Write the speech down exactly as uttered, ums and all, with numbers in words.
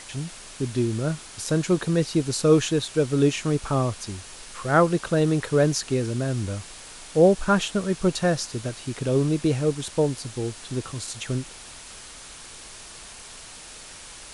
the Duma, the Central Committee of the Socialist Revolutionary Party, proudly claiming Kerensky as a member, all passionately protested that he could only be held responsible to the constituent